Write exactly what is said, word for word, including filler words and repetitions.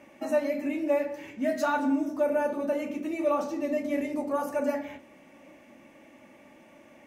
एक रिंग है, ये चार्ज मूव कर रहा है, तो बताइए कितनी वेलोसिटी दे दें कि ये रिंग को क्रॉस कर जाए।